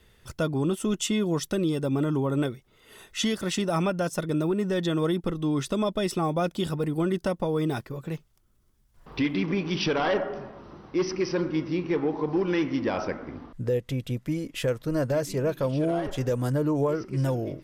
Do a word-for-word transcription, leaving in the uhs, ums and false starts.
غټګونه سو چې غوښتنې د منلو وړ نه وي. شیخ رشید احمد دا څرګندونې د جنوري پر دوشتمه په اسلام آباد کې خبري غونډې ته په وینا کې وکړې. T T P की शराइत इस किस्म की थी कि वो कबूल नहीं की जा सकती. د टी टी पी شرطونه داسې رقم وو چې د منلو وړ نه وو.